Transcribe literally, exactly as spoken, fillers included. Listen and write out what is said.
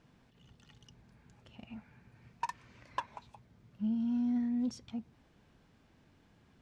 Okay. And